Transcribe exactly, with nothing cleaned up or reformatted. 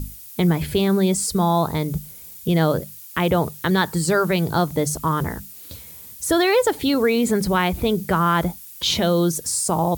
and my family is small, and, you know, I don't, I'm not deserving of this honor. So there is a few reasons why I think God chose Saul